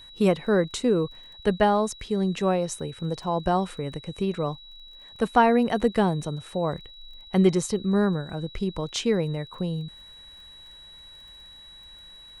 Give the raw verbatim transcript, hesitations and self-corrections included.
He had heard, too, the bells pealing joyously from the tall belfry of the cathedral, the firing of the guns on the fort, and the distant murmur of the people cheering their queen.